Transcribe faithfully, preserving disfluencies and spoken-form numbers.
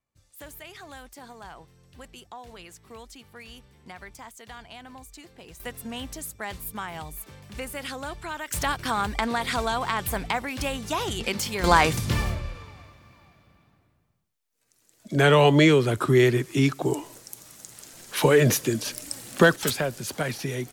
So say hello to hello with the always cruelty-free, never tested on animals toothpaste that's made to spread smiles. Visit hello products dot com and let Hello add some everyday yay into your life. Not all meals are created equal. For instance, breakfast has the spicy egg